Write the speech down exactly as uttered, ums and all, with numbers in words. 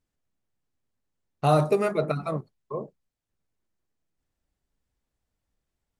हाँ तो मैं बताता हूँ आपको।